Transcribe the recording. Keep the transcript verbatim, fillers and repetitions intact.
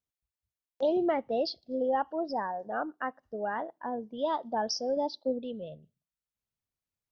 Ell mateix li va posar el nom actual el dia del seu descobriment.